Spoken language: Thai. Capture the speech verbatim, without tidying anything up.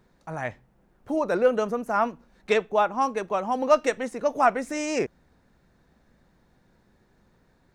อะไรพูดแต่เรื่องเดิมซ้ำๆเก็บกวาดห้องเก็บกวาดห้องมึงก็เก็บไปสิก็กวาดไปสิ